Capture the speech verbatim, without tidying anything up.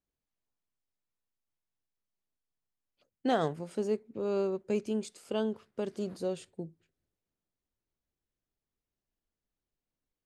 Não, vou fazer uh, peitinhos de frango partidos aos cubos.